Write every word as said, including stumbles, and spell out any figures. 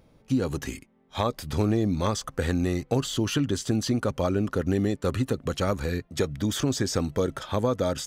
की अवधि। हाथ धोने, मास्क पहनने और सोशल डिस्टेंसिंग का पालन करने में तभी तक बचाव है जब दूसरों से संपर्क हवादार